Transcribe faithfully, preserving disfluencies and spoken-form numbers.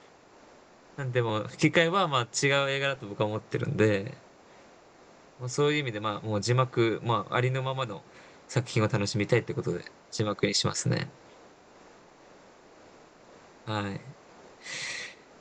なんでも、吹き替えはまあ違う映画だと僕は思ってるんで、もうそういう意味でまあもう字幕、まあありのままの作品を楽しみたいってことで字幕にしますね。はい。